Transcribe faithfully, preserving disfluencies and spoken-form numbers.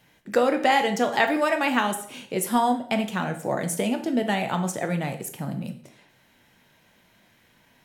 go to bed until everyone in my house is home and accounted for. And staying up to midnight almost every night is killing me.